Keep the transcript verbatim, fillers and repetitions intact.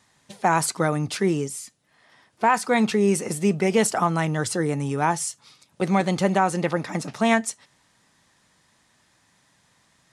Fast-Growing Trees. Fast-Growing Trees is the biggest online nursery in the U S with more than ten thousand different kinds of plants